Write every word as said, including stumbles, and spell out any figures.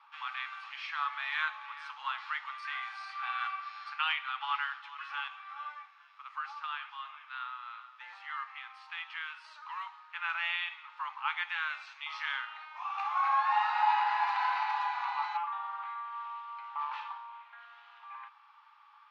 My name is Hisham Mayet with Sublime Frequencies, and tonight I'm honored to present for the first time on uh, these European stages, Group Enaren from Agadez, Niger.